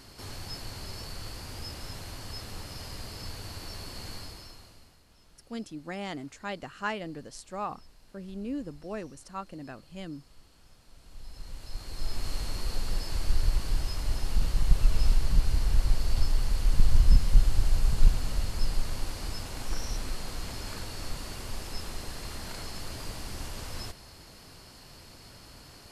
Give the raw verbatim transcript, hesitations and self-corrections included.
Squinty ran and tried to hide under the straw, for he knew the boy was talking about him.